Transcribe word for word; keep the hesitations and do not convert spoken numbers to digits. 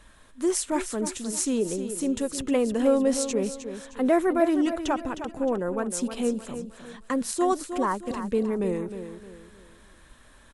This reference to the ceiling seemed to explain the whole mystery, and everybody looked up at the corner whence he came from, and saw the flag that had been removed.